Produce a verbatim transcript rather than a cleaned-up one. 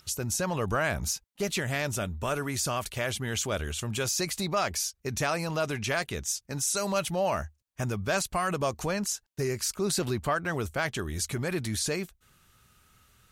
than similar brands. Get your hands on buttery soft cashmere sweaters from just sixty bucks, Italian leather jackets, and so much more. And the best part about Quince, they exclusively partner with factories committed to safe